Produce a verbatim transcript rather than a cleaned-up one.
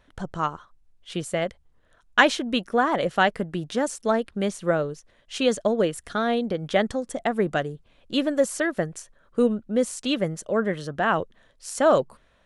Papa, she said, I should be glad if I could be just like Miss Rose. She is always kind and gentle to everybody, even the servants, whom Miss Stevens orders about. So